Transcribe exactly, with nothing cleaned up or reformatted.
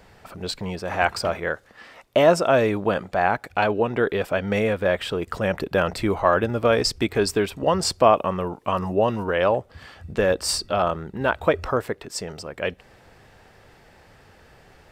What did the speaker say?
if I'm just going to use a hacksaw here. As I went back, I wonder if I may have actually clamped it down too hard in the vise, because there's one spot on the on one rail that's um, not quite perfect, it seems like. I